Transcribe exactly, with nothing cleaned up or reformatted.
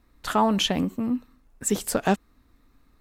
Trauen schenken, sich zu öffnen